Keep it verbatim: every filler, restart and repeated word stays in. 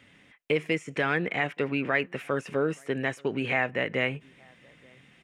If it's done after we write the first verse, then that's what we have that day.